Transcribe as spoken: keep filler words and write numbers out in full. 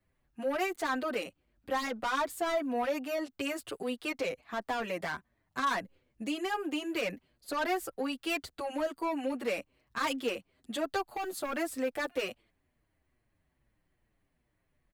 ᱢᱚᱬᱮ ᱪᱟᱸᱫᱳ ᱨᱮ ᱯᱨᱟᱭ ᱵᱟᱨ ᱥᱟᱭ ᱢᱚᱬᱮ ᱜᱮᱞ ᱴᱮᱥᱴ ᱩᱭᱠᱮᱴ ᱮ ᱦᱟᱛᱟᱣ ᱞᱮᱫᱟ ᱟᱨ ᱫᱤᱱᱟᱹᱢ ᱫᱤᱱ ᱨᱮᱱ ᱥᱚᱨᱮᱥ ᱩᱭᱠᱮᱴ ᱛᱩᱢᱟᱹᱞ ᱠᱚ ᱢᱩᱫᱽᱨᱮ ᱟᱡᱜᱮ ᱡᱚᱛᱚᱠᱷᱚᱱ ᱥᱚᱨᱮᱥ ᱞᱮᱠᱟᱛᱮ